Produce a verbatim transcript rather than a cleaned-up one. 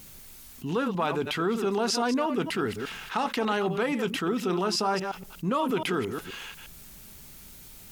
live by the truth unless I know the truth? How can I obey the truth unless I know the truth?